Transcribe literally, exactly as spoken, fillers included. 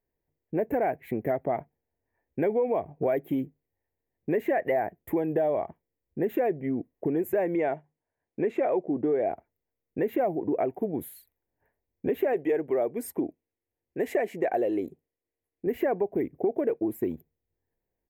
Na tara shinkafa. Na goma wake. Na sha ɗaya tuwon dawa. Na sha biyu kunun tsamiya. Na sha uku doya. Na sha huɗu alkubus. Na sha biyar burabusko. Na sha shida alale. Na sha bakwai koko da ƙosai.